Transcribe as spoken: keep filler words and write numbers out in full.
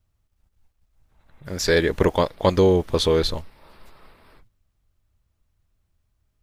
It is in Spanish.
En serio, pero cu- ¿cuándo pasó eso?